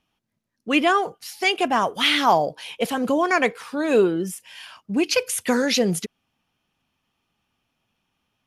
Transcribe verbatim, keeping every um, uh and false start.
We don't think about, wow, if I'm going on a cruise, which excursions do